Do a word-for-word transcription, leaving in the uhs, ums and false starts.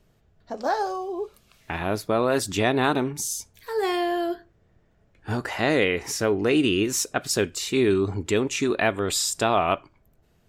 Hello. As well as Jen Adams. Hello. Okay, so ladies, episode two, Don't You Ever Stop.